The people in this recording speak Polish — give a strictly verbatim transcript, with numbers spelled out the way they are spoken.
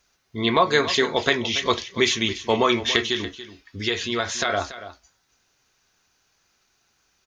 Nie mogę się opędzić od myśli o moim przyjacielu, wyjaśniła Sara.